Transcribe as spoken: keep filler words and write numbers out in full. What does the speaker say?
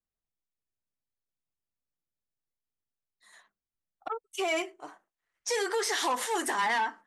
OK，啊，这个故事好复杂呀。